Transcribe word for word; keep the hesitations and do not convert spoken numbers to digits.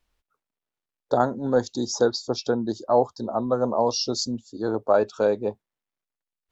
Danken möchte ich selbstverständlich auch den anderen Ausschüssen für ihre Beiträge.